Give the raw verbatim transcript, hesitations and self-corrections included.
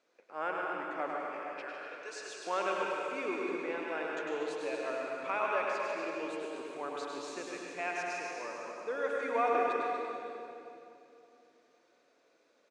on Recovery Manager. This is one of a few command line tools that are compiled executables that perform specific tasks in Oracle. There are a few others.